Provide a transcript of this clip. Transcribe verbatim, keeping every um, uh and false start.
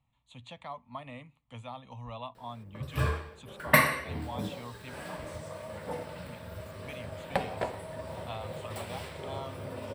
So check out my name, Ghazali Ohorella, on YouTube. Subscribe and watch your favorite videos. videos. Um, sorry about that. Um,